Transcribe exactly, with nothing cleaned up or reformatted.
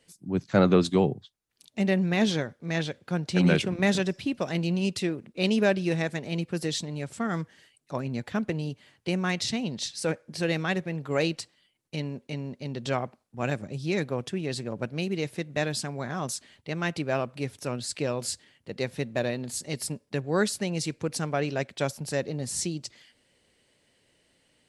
with kind of those goals. And then measure, measure, continue measure. to measure the people. And you need to, anybody you have in any position in your firm or in your company, they might change. So, so they might have been great in, in, in the job, whatever, a year ago, two years ago, but maybe they fit better somewhere else. They might develop gifts or skills that they fit better. And it's, it's the worst thing is you put somebody, like Justin said, in a seat